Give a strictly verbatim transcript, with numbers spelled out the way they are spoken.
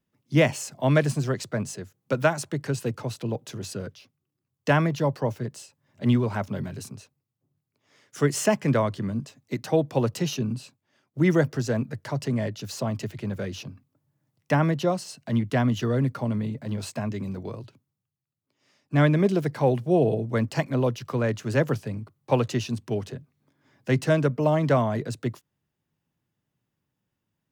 Yes, our medicines are expensive, but that's because they cost a lot to research. Damage our profits, and you will have no medicines. For its second argument, it told politicians, we represent the cutting edge of scientific innovation. Damage us, and you damage your own economy and your standing in the world. Now, in the middle of the Cold War, when technological edge was everything, politicians bought it. They turned a blind eye as big